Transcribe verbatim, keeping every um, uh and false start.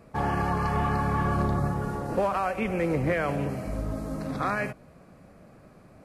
For our evening hymn, I